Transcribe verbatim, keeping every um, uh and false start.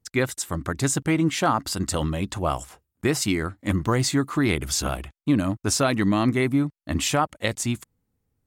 Gifts from participating shops until May twelfth. This year, embrace your creative side. You know, the side your mom gave you, and shop Etsy.